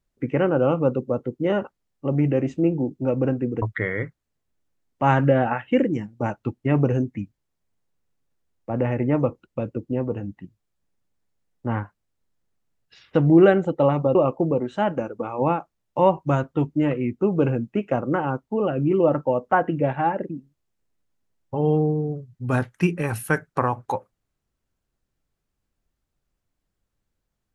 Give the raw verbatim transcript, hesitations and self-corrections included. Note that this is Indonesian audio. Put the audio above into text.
pikiran adalah batuk-batuknya lebih dari seminggu, nggak berhenti-berhenti. Oke. Pada akhirnya batuknya berhenti. Pada akhirnya batuknya berhenti. Nah, sebulan setelah batuk aku baru sadar bahwa oh batuknya itu berhenti karena aku lagi luar kota tiga hari. Oh, berarti efek perokok.